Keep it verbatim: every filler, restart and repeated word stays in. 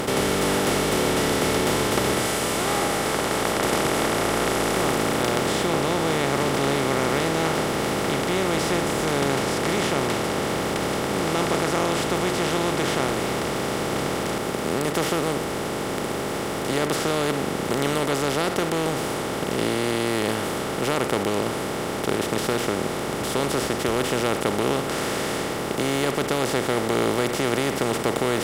Все новое, Ронда Еврорейна. И первый сет с Гришем нам показалось, что вы тяжело дышали. Не то, что, ну, я бы сказал, немного зажатый был и жарко было. То есть не сказать, что солнце светило, очень жарко было. И я пытался как бы войти в ритм, успокоить